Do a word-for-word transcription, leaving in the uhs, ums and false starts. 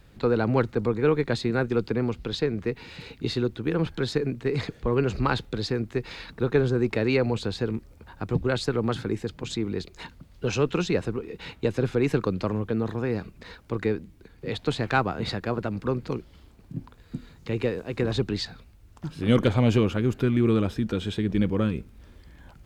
de la muerte, porque creo que casi nadie lo tenemos presente, y si lo tuviéramos presente, por lo menos más presente, creo que nos dedicaríamos a ser, a procurar ser lo más felices posibles nosotros y hacer, y hacer feliz el contorno que nos rodea, porque esto se acaba, y se acaba tan pronto que hay que, hay que darse prisa. Señor Casamayor, saque usted el libro de las citas, ese que tiene por ahí.